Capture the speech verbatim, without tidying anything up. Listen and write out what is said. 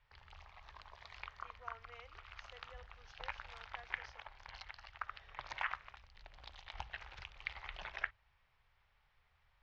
Igualment seria el procés en el cas de separació.